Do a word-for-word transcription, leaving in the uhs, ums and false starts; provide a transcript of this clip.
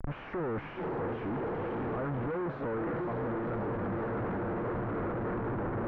Sure, sure, I'm very sorry if I'm not